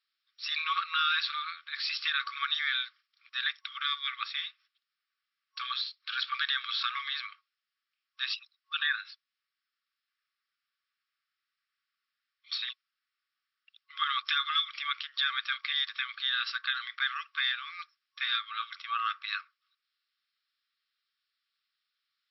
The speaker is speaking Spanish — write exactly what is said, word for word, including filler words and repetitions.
si no, nada de eso existiera como a nivel de lectura o algo así, todos responderíamos a lo mismo, de ciertas maneras. Sí. Bueno, te hago la última que ya me tengo que ir, tengo que ir a sacar a mi perro, pero te hago la última rápida.